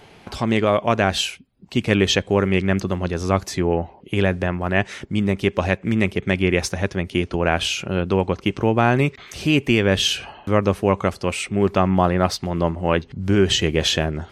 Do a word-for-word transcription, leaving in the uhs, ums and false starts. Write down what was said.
Ha még az adás kikerülésekor még nem tudom, hogy ez az akció életben van-e, mindenképp, a het, mindenképp megéri ezt a hetvenkét órás dolgot kipróbálni. hét éves World of Warcraftos múltammal én azt mondom, hogy bőségesen